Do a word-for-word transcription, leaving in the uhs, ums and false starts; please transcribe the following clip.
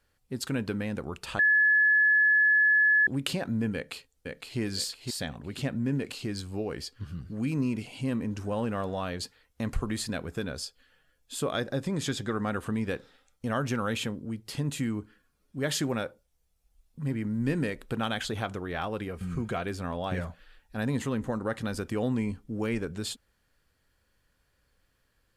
it's going to demand that we're tight. We can't mimic his, his sound. We can't mimic his voice. Mm-hmm. We need him indwelling our lives and producing that within us. So I, I think it's just a good reminder for me that in our generation, we tend to, we actually want to maybe mimic, but not actually have the reality of mm. who God is in our life. Yeah. And I think it's really important to recognize that the only way that this